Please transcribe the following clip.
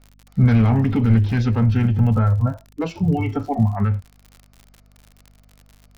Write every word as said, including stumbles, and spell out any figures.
Nell'ambito delle chiese evangeliche moderne, la scomunica formale.